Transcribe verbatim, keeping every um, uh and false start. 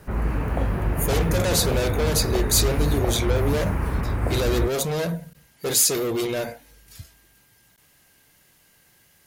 Fue internacional con la selección de Yugoslavia y la de Bosnia-Herzegovina.